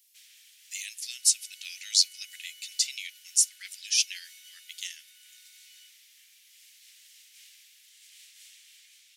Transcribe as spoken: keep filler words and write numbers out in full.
The influence of the Daughters of Liberty continued once the Revolutionary War began.